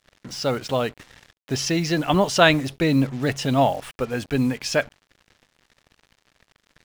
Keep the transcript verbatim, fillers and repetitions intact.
So it's like the season, I'm not saying it's been written off, but there's been an accept